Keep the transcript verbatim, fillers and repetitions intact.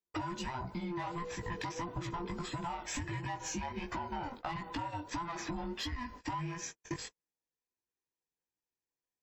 Powiedział i moje psy to są urządy duszona segregacja wiekowa, ale to, co nas łączy, to jest